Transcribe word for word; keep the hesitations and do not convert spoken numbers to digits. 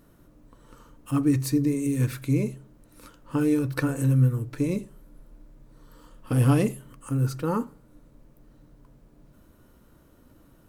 A, B, C, D, E, F, G, H, J, K, L, M, N, O, P. Hi, hi, alles klar.